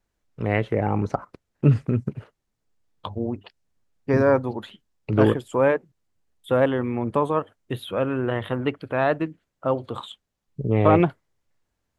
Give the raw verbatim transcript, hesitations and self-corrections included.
ماشي يا عم، صح. أخوي، كده دوري. آخر دور. سؤال، سؤال المنتظر، السؤال اللي هيخليك تتعادل أو تخسر. ماشي. فأنا